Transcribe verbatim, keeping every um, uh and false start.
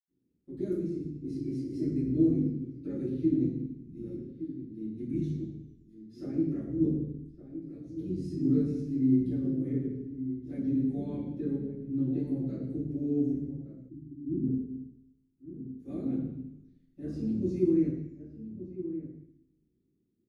O que era esse, esse, esse, esse demônio travestido de, de, de, de bispo sair para a rua, quinze seguranças que, que andam com ele, sai de helicóptero, não tem contato com o povo. Fala. É assim que você orienta. É assim que você orienta.